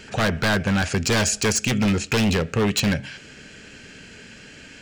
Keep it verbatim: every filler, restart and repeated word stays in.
quite bad, then I suggest just give them the stranger approach, innit?